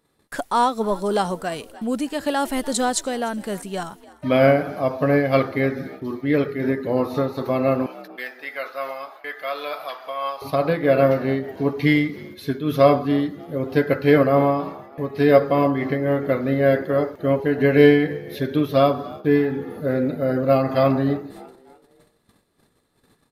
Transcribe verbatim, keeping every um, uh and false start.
आग बगोला हो गए। मोदी के खिलाफ एहतजाज को ऐलान कर दिया। मैं अपने हल्के पूर्वी हल्के दे कौंसल सभाना नूं बेनती करदा वां कि कल आपां साढ़े ग्यारह बजे कोठी सिद्धू साहब जी उत्थे इकट्ठे होना वा। उत्थे आपां मीटिंग करनी है एक, क्योंकि जिहड़े सिद्धू साहब ते इमरान खान दी